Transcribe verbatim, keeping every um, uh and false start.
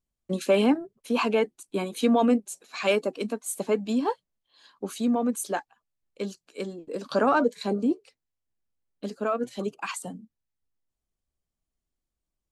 يعني فاهم، في حاجات يعني في moments في حياتك انت بتستفاد بيها، وفي moments لا. ال ال القراءة بتخليك القراءة بتخليك احسن.